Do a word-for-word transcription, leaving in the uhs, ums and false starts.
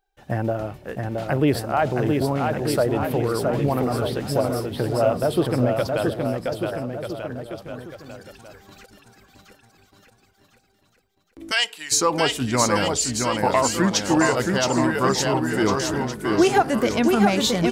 And, uh, and uh, at least and, uh, I believe we're excited I for excited one another's success, because uh, that's what's going to make us better. That's what's going to make us better. Thank you so much for joining us for our Future Career Academy virtual field trip. We hope that the information